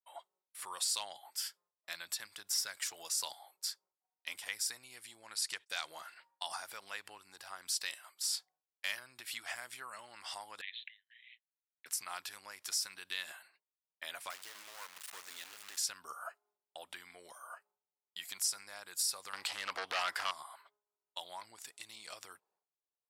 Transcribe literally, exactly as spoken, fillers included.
for assault and attempted sexual assault. In case any of you want to skip that one, I'll have it labeled in the timestamps. And if you have your own holiday story, it's not too late to send it in. And if I get more before the end of December, I'll do more. You can send that at southern cannibal dot com, along with any other